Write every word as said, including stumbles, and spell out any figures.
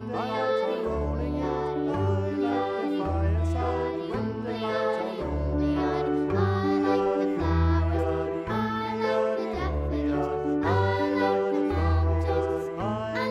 The lights are rolling in, I like the fireside. When the lights are rolling in, I like the flowers, I like the daffodils, I like the mountains, I